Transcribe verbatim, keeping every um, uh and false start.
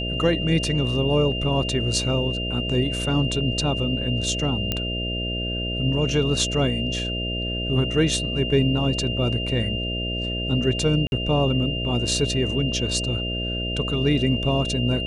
A great meeting of the loyal party was held at the Fountain Tavern in the Strand, and Roger Lestrange, who had recently been knighted by the King and returned to Parliament by the city of Winchester, took a leading part in their